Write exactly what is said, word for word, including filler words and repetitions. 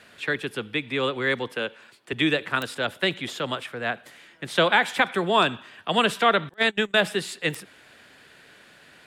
Church, it's a big deal that we're able to, to do that kind of stuff. Thank you so much for that. And so Acts chapter one, I want to start a brand new message. And